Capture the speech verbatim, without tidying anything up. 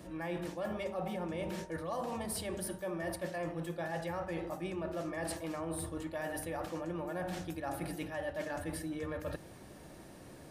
Night one में अभी हमें रॉ वुमेन्स चैंपियनशिप का मैच का टाइम हो चुका है, जहाँ पे अभी मतलब मैच अनाउंस हो चुका है। जैसे आपको मालूम होगा ना कि ग्राफिक्स दिखाया जाता है, ग्राफिक्स ये हमें पता